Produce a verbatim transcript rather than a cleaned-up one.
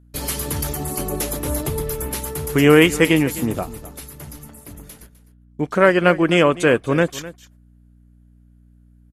브이오에이 세계뉴스입니다. 우크라이나군이 어제 도네츠크